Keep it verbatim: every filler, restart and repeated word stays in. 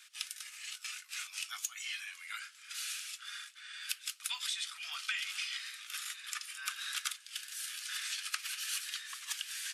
That way, there we go. The box is quite big. Uh,